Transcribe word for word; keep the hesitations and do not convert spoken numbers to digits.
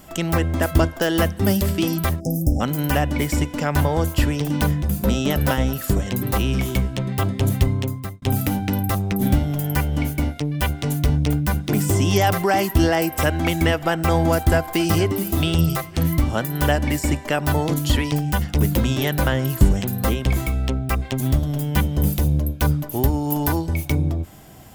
With the bottle at my feet, under the sycamore tree, me and my friend here. Mm. Me see a bright light and me never know what a fi hit me. Under the sycamore tree, with me and my friend.